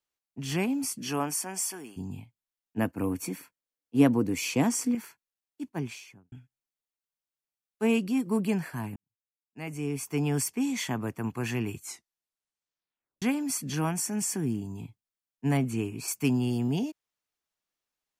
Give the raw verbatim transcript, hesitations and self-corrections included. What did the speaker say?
Джеймс Джонсон Суини. Напротив, я буду счастлив и польщен. Пегги Гугенхайм. Надеюсь, ты не успеешь об этом пожалеть. Джеймс Джонсон Суини. Надеюсь, ты не имеешь